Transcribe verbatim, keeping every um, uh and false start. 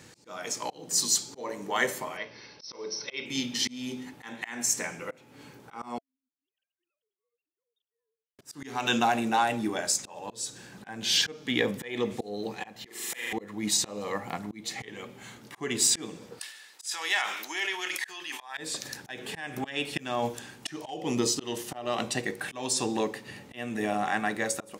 guys are also supporting Wi-Fi, so it's A B G and N standard. Um, three hundred ninety-nine U S dollars, and should be available at your favorite reseller and retailer pretty soon. So yeah, really, really cool device. I can't wait, you know, to open this little fella and take a closer look in there, and I guess that's what